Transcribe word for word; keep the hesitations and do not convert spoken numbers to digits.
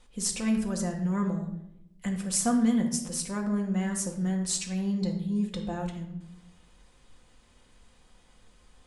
His strength was abnormal, and for some minutes the struggling mass of men strained and heaved about him.